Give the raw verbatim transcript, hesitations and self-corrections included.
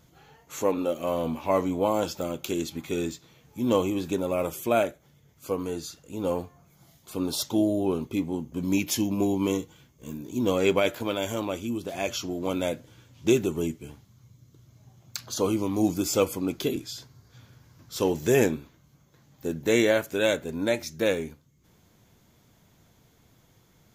from the um, Harvey Weinstein case because, you know, he was getting a lot of flack from his, you know, from the school and people, the Me Too movement, and, you know, everybody coming at him like he was the actual one that did the raping. So he removed himself from the case. So then, the day after that, the next day,